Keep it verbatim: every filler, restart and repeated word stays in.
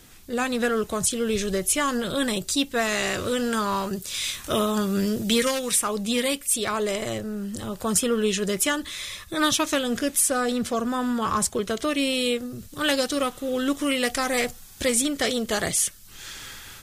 la nivelul Consiliului Județean, în echipe, în uh, birouri sau direcții ale uh, Consiliului Județean, în așa fel încât să informăm ascultătorii în legătură cu lucrurile care prezintă interes.